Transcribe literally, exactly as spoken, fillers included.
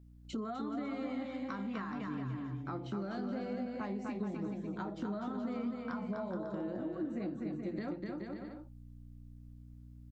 Outlander, a viagem. Outlander, aí o segundo. Outlander, a volta. É um exemplo, entendeu?